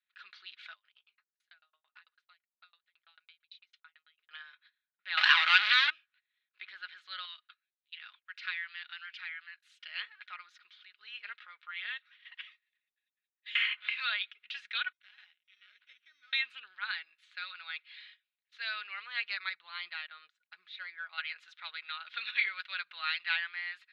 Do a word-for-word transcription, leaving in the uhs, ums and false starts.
complete phony. So I was like, oh, thank God, maybe she's finally gonna bail out on him because of his little, you know, retirement, unretirement stint. I thought it was completely inappropriate. Like, just go to bed, you know, take your millions and run. So annoying. So normally I get my blind items. I'm sure your audience is probably not familiar with what a blind item is.